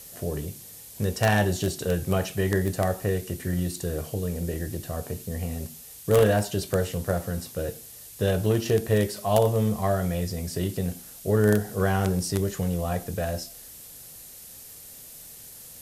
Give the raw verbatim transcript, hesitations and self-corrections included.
forty. And the Tad is just a much bigger guitar pick if you're used to holding a bigger guitar pick in your hand. Really, that's just personal preference, but the Blue Chip picks, all of them are amazing. So you can order around and see which one you like the best.